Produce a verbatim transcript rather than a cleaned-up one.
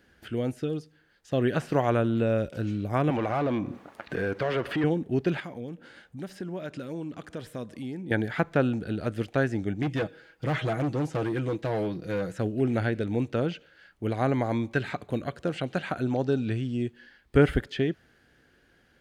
انفلونسرز صاروا يأثروا على العالم والعالم تعجب فيهم وتلحقهم بنفس الوقت لقون أكتر صادقين. يعني حتى الادفيرتايزنج والميديا راح لعندهم صار يقول لهم تعالوا سووا لنا هيدا المنتج، والعالم عم تلحقكم أكتر، مش عم تلحق الموديل اللي هي بيرفكت شيب.